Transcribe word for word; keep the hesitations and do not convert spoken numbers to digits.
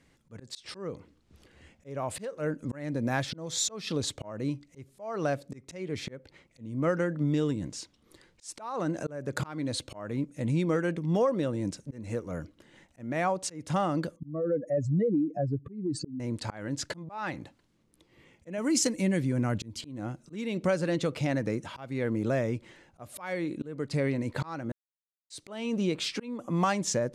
but it's true. Adolf Hitler ran the National Socialist Party, a far-left dictatorship, and he murdered millions. Stalin led the Communist Party, and he murdered more millions than Hitler. And Mao Zedong murdered as many as the previously named tyrants combined. In a recent interview in Argentina, leading presidential candidate Javier Milei, a fiery libertarian economist, explained the extreme mindset